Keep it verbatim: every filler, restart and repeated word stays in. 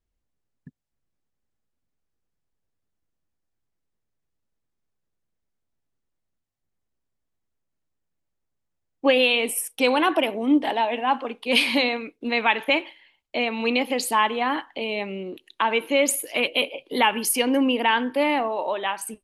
Pues qué buena pregunta, la verdad, porque me parece eh, muy necesaria. Eh, a veces eh, eh, la visión de un migrante o, o las